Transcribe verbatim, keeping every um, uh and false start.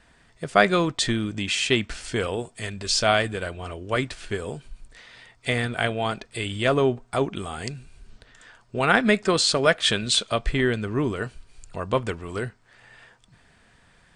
If I go to the shape fill and decide that I want a white fill and I want a yellow outline, when I make those selections up here in the ruler or above the ruler,